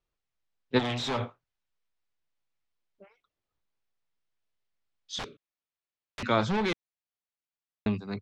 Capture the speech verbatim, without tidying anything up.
내주시죠. 수 그러니까 스무 개 되는